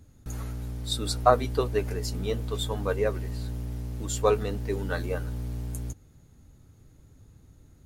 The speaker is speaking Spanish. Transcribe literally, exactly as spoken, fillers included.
Sus hábitos de crecimiento son variables, usualmente una liana.